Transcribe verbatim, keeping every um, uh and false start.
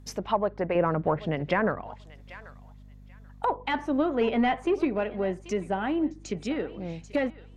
the public debate on abortion in general. Oh, absolutely, and that seems to be what it was designed to do. Mm. Because